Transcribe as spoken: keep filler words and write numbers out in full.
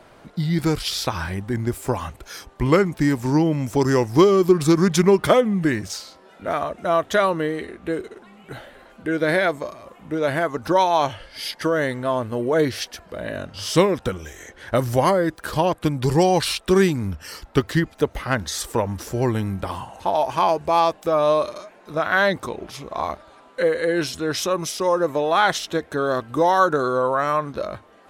Either side in the front. Plenty of room for your Werther's original candies. Now, now tell me, do, do they have, do they have a drawstring on the waistband? Certainly, a white cotton drawstring to keep the pants from falling down. How, how about the the ankles? Uh, is there some sort of elastic or a garter around the